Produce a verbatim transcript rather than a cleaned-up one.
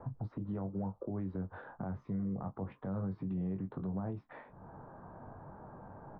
conseguir alguma coisa, assim, apostando esse dinheiro e tudo mais.